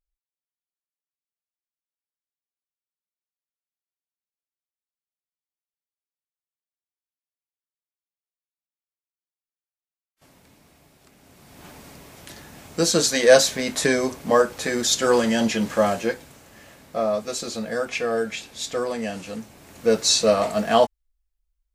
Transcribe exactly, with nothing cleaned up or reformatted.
This is the S V two Mark two Stirling engine project. Uh, this is an air-charged Stirling engine that's uh, an alpha